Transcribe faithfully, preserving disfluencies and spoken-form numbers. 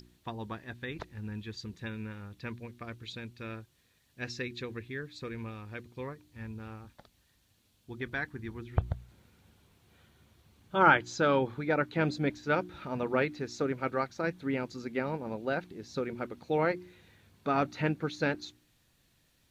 followed by F eight, and then just some ten point five percent uh, S H over here, sodium uh, hypochlorite, and uh, we'll get back with you. Alright, so we got our chems mixed up. On the right is sodium hydroxide, three ounces a gallon. On the left is sodium hypochlorite, about ten percent